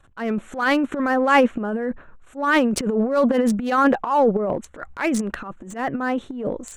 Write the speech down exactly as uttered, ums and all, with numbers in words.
I am flying for my life, mother, flying to the world that is beyond all worlds, for Eisenkopf is at my heels."